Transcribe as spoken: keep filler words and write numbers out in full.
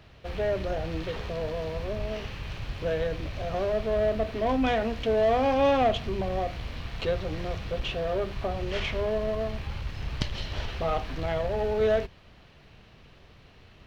Về bên được về over but no man to us not given up the child upon the shore, but now we are